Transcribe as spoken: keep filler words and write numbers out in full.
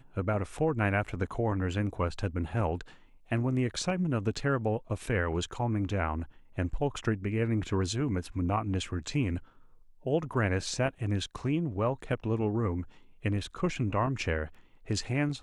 about a fortnight after the coroner's inquest had been held, and when the excitement of the terrible affair was calming down and Polk Street beginning to resume its monotonous routine, old Grannis sat in his clean, well-kept little room, in his cushioned armchair, his hands